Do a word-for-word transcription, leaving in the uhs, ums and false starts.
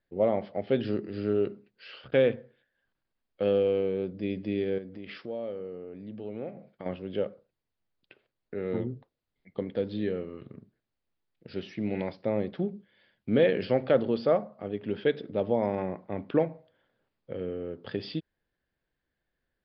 Voilà, en, en fait, je, je, je ferai euh, des, des, euh, des choix euh, librement. Enfin, je veux dire, euh, Oui. comme tu as dit, euh, je suis mon instinct et tout, mais j'encadre ça avec le fait d'avoir un, un plan euh, précis.